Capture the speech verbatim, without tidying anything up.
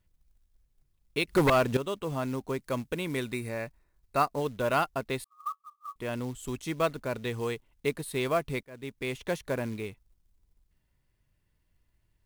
ਇੱਕ ਵਾਰ ਜਦੋਂ ਤੁਹਾਨੂੰ ਕੋਈ ਕੰਪਨੀ ਮਿਲਦੀ ਹੈ, ਤਾਂ ਉਹ ਦਰਾਂ ਅਤੇ ਸਮਝੌਤਿਆਂ ਨੂੰ ਸੂਚੀਬੱਧ ਕਰਦੇ ਹੋਏ ਇੱਕ ਸੇਵਾ ਠੇਕਾ ਦੀ ਪੇਸ਼ਕਸ਼ ਕਰਨਗੇ।